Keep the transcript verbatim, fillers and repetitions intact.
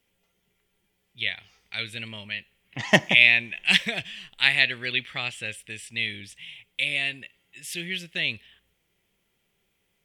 Yeah, I was in a moment. And I had to really process this news. And so here's the thing.